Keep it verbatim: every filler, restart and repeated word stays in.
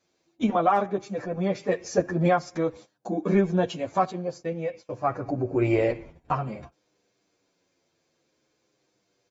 Inima largă, cine cârmuiește, să cârmuiască cu râvnă, cine face miestenie, să o facă cu bucurie. Amen.